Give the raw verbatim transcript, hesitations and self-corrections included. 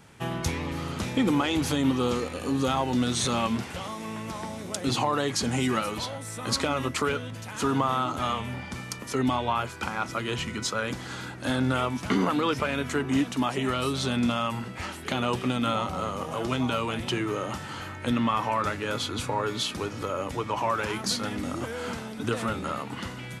I think the main theme of the, of the album is um, is heartaches and heroes. It's kind of a trip through my um, through my life path, I guess you could say, and um, I'm really paying a tribute to my heroes and um, kind of opening a, a, a window into uh, into my heart, I guess, as far as with uh, with the heartaches and uh, the different. Um,